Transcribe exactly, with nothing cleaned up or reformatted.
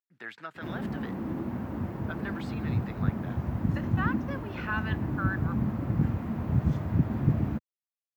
there's nothing left of it. I've never seen anything like that. The fact that we haven't heard